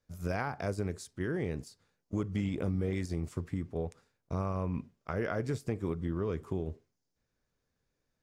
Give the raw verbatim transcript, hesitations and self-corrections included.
that as an experience would be amazing for people. Um, I, I just think it would be really cool.